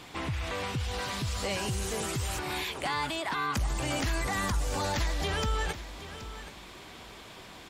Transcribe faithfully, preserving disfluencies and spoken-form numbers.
Baby, got it all figured out, wanna do